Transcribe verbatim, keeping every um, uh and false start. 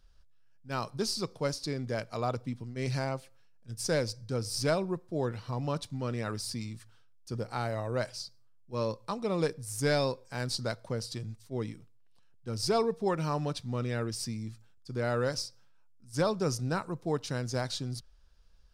Now, this is a question that a lot of people may have, and it says, does Zelle report how much money I receive to the I R S? Well, I'm going to let Zelle answer that question for you. Does Zelle report how much money I receive to the I R S? Zelle does not report transactions